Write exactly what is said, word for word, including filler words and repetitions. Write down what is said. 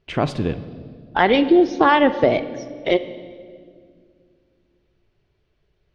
trusted him. I didn't get side effects. It